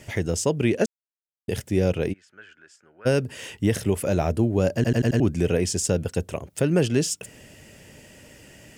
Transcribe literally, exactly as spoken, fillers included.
حيدر صبري اختيار رئيس مجلس نواب يخلف العدو الألود للرئيس السابق ترامب. فالمجلس